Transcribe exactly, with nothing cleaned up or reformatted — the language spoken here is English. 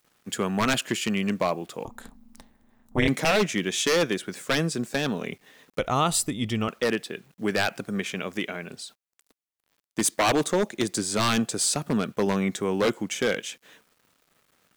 to a Monash Christian Union Bible Talk. We encourage you to share this with friends and family, but ask that you do not edit it without the permission of the owners. This Bible Talk is designed to supplement belonging to a local church,